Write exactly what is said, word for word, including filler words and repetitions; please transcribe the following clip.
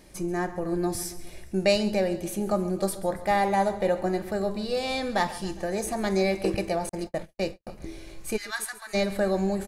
Cocinar por unos veinte a veinticinco minutos por cada lado, pero con el fuego bien bajito. De esa manera el queque te va a salir perfecto. Si le vas a poner el fuego muy